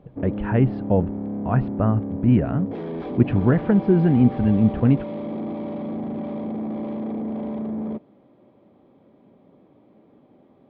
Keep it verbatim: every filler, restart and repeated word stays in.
a case of Ice Bath beer, which references an incident in twenty twenty.